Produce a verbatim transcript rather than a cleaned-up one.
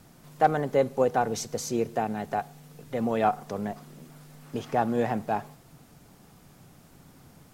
Tämmöinen temppu ei tarvitse sitten siirtää näitä demoja tuonne mihinkään myöhempään.